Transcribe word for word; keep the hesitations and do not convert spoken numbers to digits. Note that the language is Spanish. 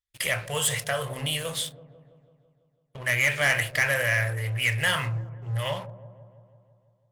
que apoya a Estados Unidos una guerra a la escala de, de Vietnam, ¿no?